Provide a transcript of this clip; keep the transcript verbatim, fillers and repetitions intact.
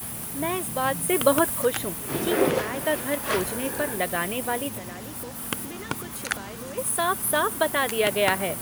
मैं इस बात से बहुत खुश हूँ कि किराए का घर खोजने पर लगाने वाली दलाली को बिना कुछ छुपाए हुए साफ साफ बता दिया गया है।